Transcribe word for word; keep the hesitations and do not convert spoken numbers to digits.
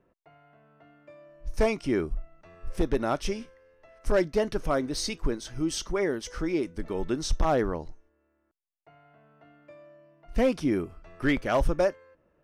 Thank you, Fibonacci, for identifying the sequence whose squares create the golden spiral. Thank you, Greek alphabet,